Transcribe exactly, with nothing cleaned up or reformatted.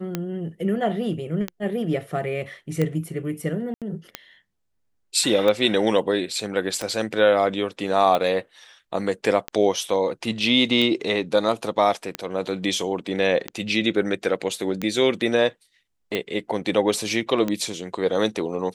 mm, e non arrivi, non arrivi a fare i servizi di polizia. non- non- Sì, alla fine uno poi sembra che sta sempre a riordinare, a mettere a posto, ti giri e da un'altra parte è tornato il disordine, ti giri per mettere a posto quel disordine e, e continua questo circolo vizioso in cui veramente uno non